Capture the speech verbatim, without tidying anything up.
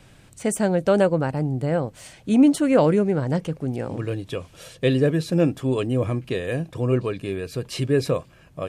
세상을 떠나고 말았는데요. 이민 초기 어려움이 많았겠군요. 물론이죠. 엘리자베스는 두 언니와 함께 돈을 벌기 위해서 집에서